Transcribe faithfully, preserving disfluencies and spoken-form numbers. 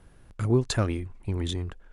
"I will tell you," he resumed,